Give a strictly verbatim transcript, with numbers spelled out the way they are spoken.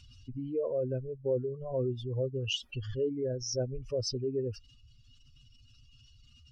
دیدی یه عالمه بالون آرزوها داشت که خیلی از زمین فاصله گرفت.